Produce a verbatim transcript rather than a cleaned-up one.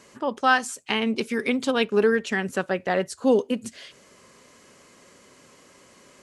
Plus, and if you're into like literature and stuff like that, it's cool. It's